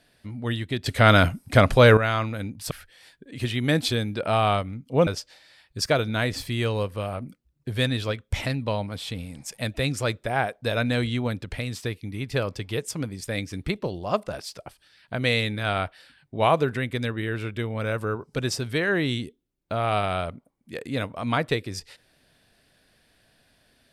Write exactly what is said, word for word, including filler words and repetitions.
where you get to kind of kind of play around. And so, because you mentioned um, one is it's got a nice feel of uh, vintage like pinball machines and things like that, that I know you went to painstaking detail to get some of these things, and people love that stuff. I mean, uh, while they're drinking their beers or doing whatever, but it's a very, uh, you know, my take is